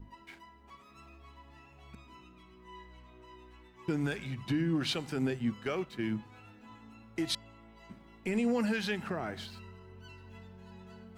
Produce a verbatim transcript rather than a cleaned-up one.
Something that you do or something that you go to. It's anyone who's in Christ